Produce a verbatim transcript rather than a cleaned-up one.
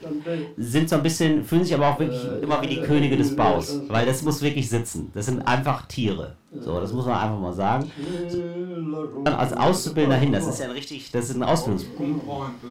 sind so ein bisschen, fühlen sich aber auch wirklich immer wie die Könige des Baus, weil das muss wirklich sitzen. Das sind einfach Tiere. So, das muss man einfach mal sagen. Als Auszubildender hin, das ist ja ein richtig, das ist ein Ausbildungsberuf.